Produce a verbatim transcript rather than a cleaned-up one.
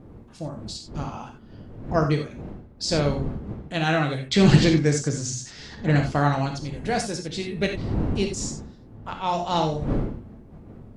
platforms uh, are doing. So, and I don't want to go too much into this because this is, I don't know if Farhana wants me to address this, but she, but it's, I'll, I'll